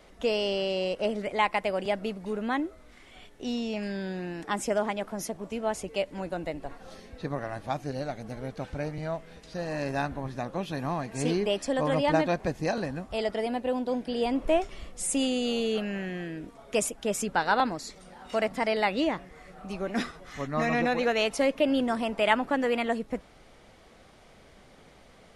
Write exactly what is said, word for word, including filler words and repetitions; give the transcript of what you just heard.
que es la categoría V I P Gourmand, y mmm, han sido dos años consecutivos, así que muy contentos. Sí, porque no es fácil, ¿eh? La gente cree que estos premios se dan como si tal cosa y no, hay que sí, ir de hecho, el otro con día unos platos me, especiales, ¿no? El otro día me preguntó un cliente si que, que si pagábamos por estar en la guía. Digo, no, pues no, no, no, no, no digo, de hecho es que ni nos enteramos cuando vienen los inspectores.